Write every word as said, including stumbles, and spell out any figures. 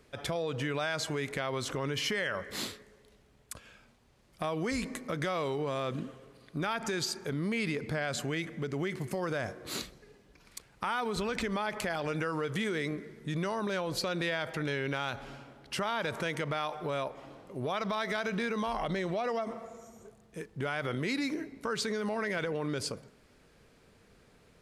I told you last week I was going to share. A week ago, uh, not this immediate past week, but the week before that, I was looking at my calendar, reviewing. You normally on Sunday afternoon, I try to think about, well, what have I got to do tomorrow? I mean, what do I, do I have a meeting first thing in the morning? I didn't want to miss something.